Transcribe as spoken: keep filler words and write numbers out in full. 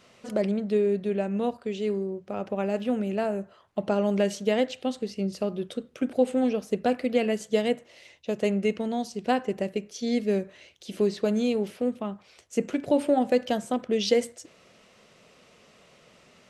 Bah, limite de de la mort que j'ai au par rapport à l'avion, mais là, heu, en parlant de la cigarette, je pense que c'est une sorte de truc plus profond, genre c'est pas que lié à la cigarette. Genre tu as une dépendance, je sais pas, peut-être affective, heu, qu'il faut soigner au fond, enfin, c'est plus profond en fait qu'un simple geste.